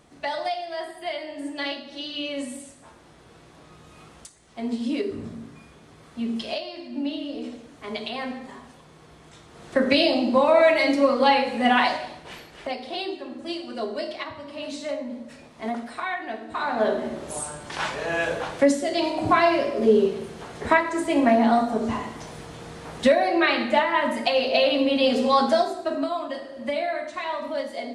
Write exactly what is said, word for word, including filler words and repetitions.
ballet lessons, Nikes, and you, you gave me an anthem for being born into a life that I, that came complete with a W I C application and a card of parliaments, for sitting quietly, practicing my alphabet, during my dad's A A meetings while adults bemoaned their childhoods and